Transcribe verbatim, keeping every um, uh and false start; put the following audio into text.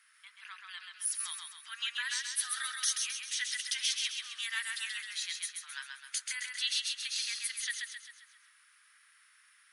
Problem smogu, ponieważ corocznie przedwcześnie umiera wiele tysięcy Polaków. czterdzieści tysięcy przed...